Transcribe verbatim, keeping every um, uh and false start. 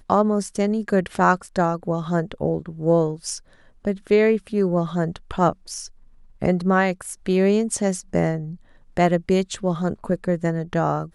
Almost any good fox dog will hunt old wolves, but very few will hunt pups. And my experience has been that a bitch will hunt quicker than a dog.